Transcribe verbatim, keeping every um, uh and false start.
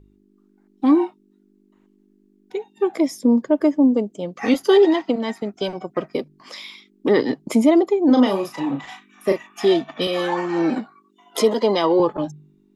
Mm, sí, creo que es un, creo que es un buen tiempo. Yo estoy en el gimnasio un tiempo porque eh, sinceramente no me gusta mucho. O sea, sí, em, siento que me aburro.